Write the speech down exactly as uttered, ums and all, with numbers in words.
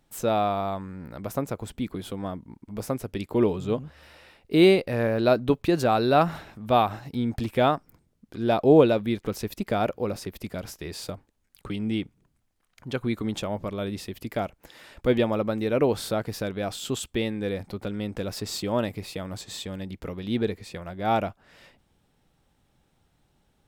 abbastanza cospicuo, insomma, abbastanza pericoloso. Mm-hmm. E eh, la doppia gialla va, implica la, o la virtual safety car o la safety car stessa. Quindi già qui cominciamo a parlare di safety car. Poi abbiamo la bandiera rossa che serve a sospendere totalmente la sessione, che sia una sessione di prove libere, che sia una gara.